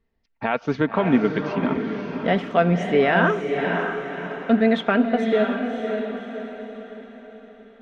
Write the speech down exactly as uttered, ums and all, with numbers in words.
Herzlich willkommen, liebe Bettina. Ja, ich freue mich sehr und bin gespannt, was wir